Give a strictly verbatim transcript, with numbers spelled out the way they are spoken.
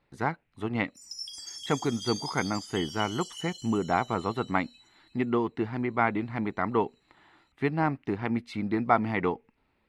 rác, gió nhẹ. Trong cơn dông có khả năng xảy ra lốc sét, mưa đá và gió giật mạnh, nhiệt độ từ hai mươi ba đến hai mươi tám độ, phía Nam từ hai mươi chín đến ba mươi hai độ.